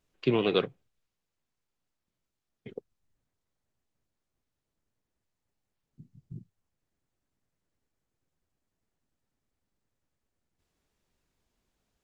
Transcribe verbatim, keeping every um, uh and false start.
কি মনে করো?